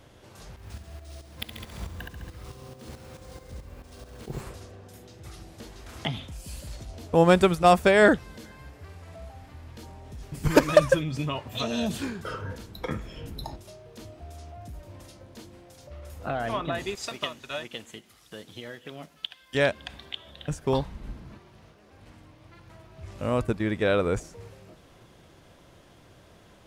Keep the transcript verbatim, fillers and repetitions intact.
The momentum's not fair. Momentum's not fair. Alright, come on, can, ladies, we can, today. We can sit here if you want. Yeah, that's cool. I don't know what to do to get out of this.